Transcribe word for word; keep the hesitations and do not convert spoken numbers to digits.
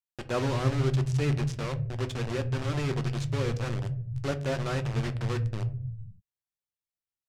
The double armor which had saved itself, and which had yet been unable to destroy its enemy, slept that night in the recovered tomb.